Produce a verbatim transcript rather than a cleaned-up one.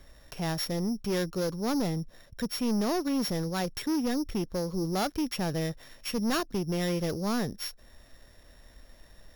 Casson, dear good woman, could see no reason why two young people who loved each other should not be married at once.